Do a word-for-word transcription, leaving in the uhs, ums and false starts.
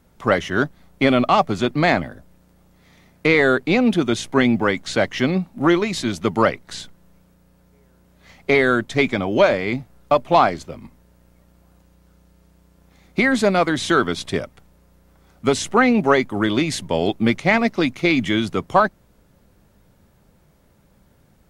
pressure in an opposite manner. Air into the spring brake section releases the brakes. Air taken away applies them. Here's another service tip. The spring brake release bolt mechanically cages the park